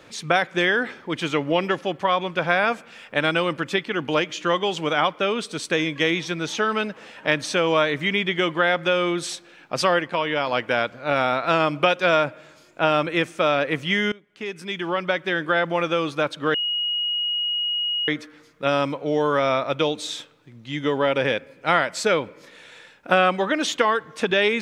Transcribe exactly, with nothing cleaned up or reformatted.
back there, which is a wonderful problem to have. And I know in particular Blake struggles without those to stay engaged in the sermon. And so uh, if you need to go grab those, I'm sorry to call you out like that. Uh, um, but uh, um, if, uh, if you kids need to run back there and grab one of those, that's great. Um, or uh, adults, you go right ahead. All right, so um, we're going to start today's